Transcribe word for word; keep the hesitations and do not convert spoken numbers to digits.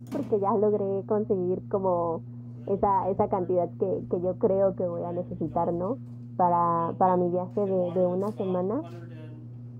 porque ya logré conseguir como esa esa cantidad que, que yo creo que voy a necesitar, ¿no? Para, para mi viaje de, de una semana.